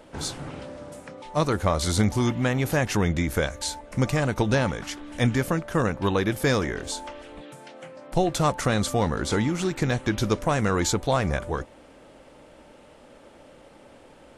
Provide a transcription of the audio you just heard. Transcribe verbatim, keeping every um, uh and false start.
Other causes include manufacturing defects, mechanical damage, and different current-related failures. Pole-top transformers are usually connected to the primary supply network.